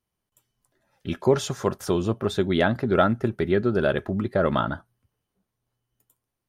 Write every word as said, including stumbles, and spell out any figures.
Il corso forzoso proseguì anche durante il periodo della Repubblica romana.